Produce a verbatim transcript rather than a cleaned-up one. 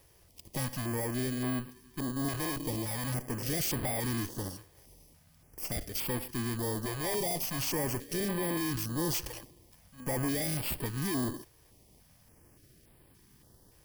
Thank you, Morgan. And you know, anything now. You don't have to guess about anything. It's like the search for your word. The word actually says if anyone needs wisdom, that we ask of you,